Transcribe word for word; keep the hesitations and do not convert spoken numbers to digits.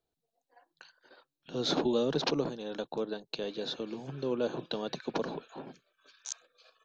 Los jugadores por lo general acuerdan que haya solo un doblaje automático por juego.